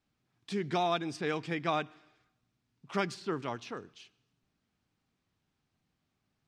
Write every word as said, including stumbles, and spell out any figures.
to God and say, okay, God, Craig served our church.